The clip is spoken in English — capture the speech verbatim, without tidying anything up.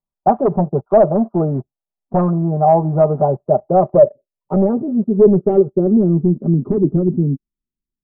That's what takes a club. Thankfully, Tony and all these other guys stepped up. But, I mean, I think you should give him a shot at seventy. I don't think, I mean, Colby Covington